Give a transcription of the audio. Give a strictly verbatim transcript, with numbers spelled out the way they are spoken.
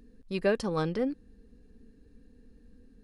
You go to London?